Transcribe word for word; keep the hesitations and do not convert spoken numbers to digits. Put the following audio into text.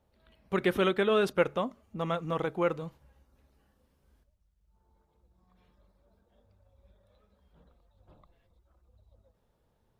¿Por qué fue lo que lo despertó? No, me- no recuerdo.